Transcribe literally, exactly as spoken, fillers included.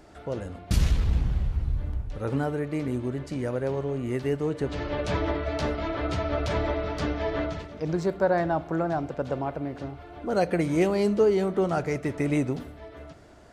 పోలేను. రఘునాథ్ రెడ్డి, నీ గురించి ఎవరెవరో ఏదేదో చెప్పు. ఎందుకు చెప్పారు ఆయన అప్పుల్లోనే అంత పెద్ద మాట మీకు? మరి అక్కడ ఏమైందో ఏమిటో నాకైతే తెలీదు.